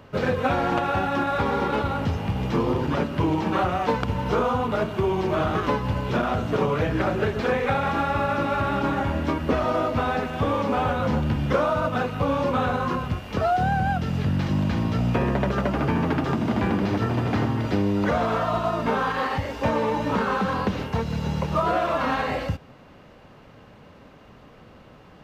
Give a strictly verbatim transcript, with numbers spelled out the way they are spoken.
Espuma, espuma, toma espuma, las orejas desplegar. Toma espuma, toma espuma. Toma espuma, toma espuma.